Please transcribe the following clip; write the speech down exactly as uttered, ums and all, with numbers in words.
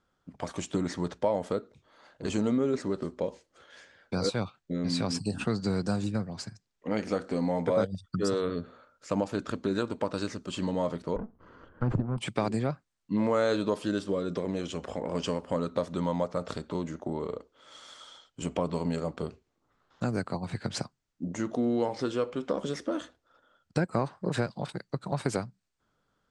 parce que je te le souhaite pas en fait, et je ne me le souhaite pas. Bien Euh, sûr, bien sûr, c'est quelque chose de d'invivable en fait. Tu euh, exactement. peux Bah, pas vivre comme ça. euh, ça m'a fait très plaisir de partager ce petit moment avec toi. Ouais, c'est bon, tu pars déjà? Ouais, je dois filer, je dois aller dormir. Je reprends, je reprends le taf demain matin très tôt, du coup, euh, je pars dormir un peu. Ah d'accord, on fait comme ça. Du coup, on se dit à plus tard, j'espère. D'accord, on fait, on fait, ok, on fait ça.